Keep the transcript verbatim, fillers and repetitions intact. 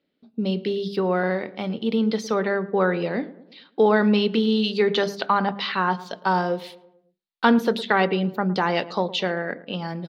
Maybe you're an eating disorder warrior, or maybe you're just on a path of unsubscribing from diet culture and